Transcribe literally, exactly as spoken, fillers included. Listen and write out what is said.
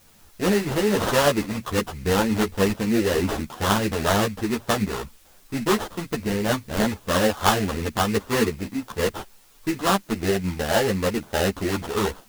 Hitting a shot that you tipped very good place in your race, you cried aloud to your thunder. He ditched Papagena and fell highly upon the foot of the eclipse. He dropped the golden ball and let it fall towards earth.